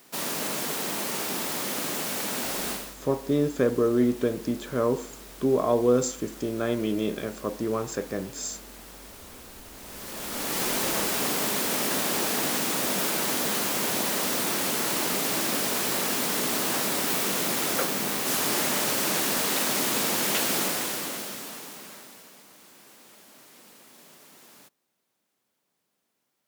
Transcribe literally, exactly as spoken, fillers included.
fourteen February twenty twelve, two hours fifty nine minute and forty one seconds.